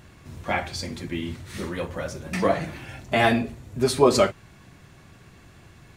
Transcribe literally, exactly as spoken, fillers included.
practicing to be the real president. Right. And this was a